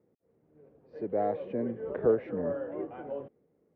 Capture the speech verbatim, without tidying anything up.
Sebastian Kirschner.